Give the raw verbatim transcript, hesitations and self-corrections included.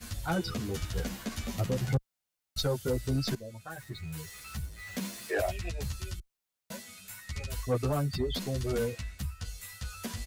uitgelicht werd. Maar dat er zoveel mensen bij elkaar gezien wordt. Ja. In een kwadrantje stonden